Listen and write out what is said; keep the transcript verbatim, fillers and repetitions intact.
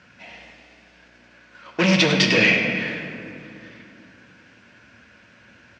What are you doing today?